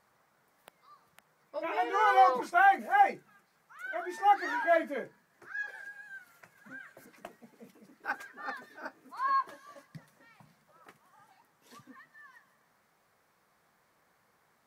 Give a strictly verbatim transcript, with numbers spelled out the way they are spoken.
Ga doorlopen, Stijn! Hé! Hey, heb je slakken gegeten?